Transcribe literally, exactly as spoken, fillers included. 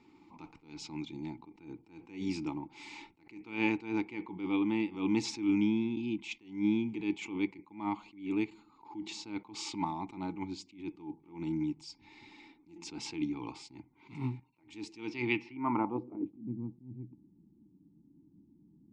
tak to je samozřejmě jako to je, to je, to je jízda. No. Taky to je, to je taky jakoby velmi, velmi silný čtení, kde člověk jako má chvíli chuť se jako smát a najednou zjistí, že to opravdu není nic, nic veselýho vlastně. Hmm. Takže z těch věcí mám radost a ještě bych vlastně řekl,